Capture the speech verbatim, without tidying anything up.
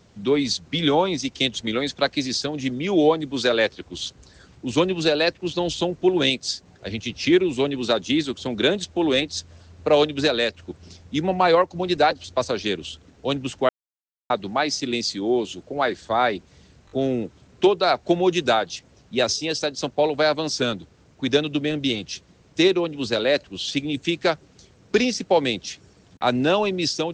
dois bilhões e quinhentos milhões para aquisição de mil ônibus elétricos. Os ônibus elétricos não são poluentes. A gente tira os ônibus a diesel, que são grandes poluentes, para ônibus elétrico. E uma maior comodidade para os passageiros. Ônibus quarto, mais silencioso, com Wi-Fi, com toda a comodidade. E assim a cidade de São Paulo vai avançando, cuidando do meio ambiente. Ter ônibus elétricos significa, principalmente, a não emissão